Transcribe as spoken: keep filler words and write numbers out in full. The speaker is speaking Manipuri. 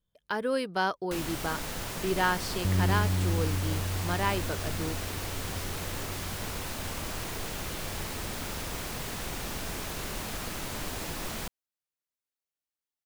ꯑꯔꯣꯏꯕ ꯑꯣꯏꯔꯤꯕ ꯕꯤꯔꯥꯁꯦꯈꯔꯥ ꯆꯣꯜꯒꯤ ꯃꯔꯥꯏꯕꯛ ꯑꯗꯨ